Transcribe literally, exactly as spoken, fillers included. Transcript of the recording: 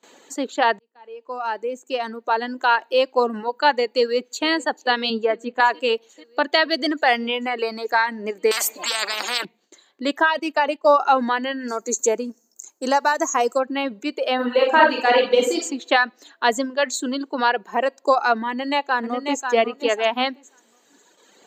शिक्षा अधिकारी को आदेश के अनुपालन का एक और मौका देते हुए छह सप्ताह में याचिका के प्रत्यावेदन पर निर्णय लेने का निर्देश दिया गया है। लेखा अधिकारी को अवमानना नोटिस जारी। इलाहाबाद हाईकोर्ट ने वित्त एवं लेखा अधिकारी बेसिक शिक्षा आजमगढ़ सुनील कुमार भारत को अवमानना का नोटिस जारी किया गया है।